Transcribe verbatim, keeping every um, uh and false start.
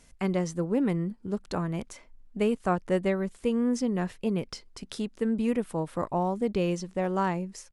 and as the women looked on it, they thought that there were things enough in it to keep them beautiful for all the days of their lives.